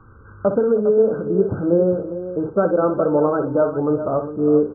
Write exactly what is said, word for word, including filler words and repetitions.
असल में ये हदीस हमें इंस्टाग्राम पर मौलाना इजाज़ गुमन साहब के